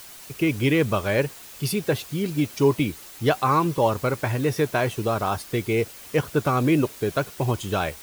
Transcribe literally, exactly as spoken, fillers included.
के गिरे बगैर किसी तश्कील की चोटी या आम तौर पर पहले से तयशुदा रास्ते के इख्तितामी नुक्ते तक पहुँच जाए।